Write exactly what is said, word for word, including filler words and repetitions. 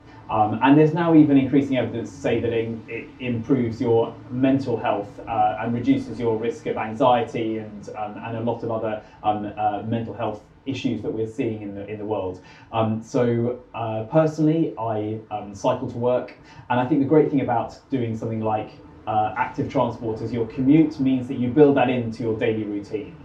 Um, and there's now even increasing evidence to say that it, it improves your mental health uh, and reduces your risk of anxiety and, um, and a lot of other um, uh, mental health issues that we're seeing in the in the world. Um, so uh, personally, I um, cycle to work, and I think the great thing about doing something like uh, active transport as your commute means that you build that into your daily routine.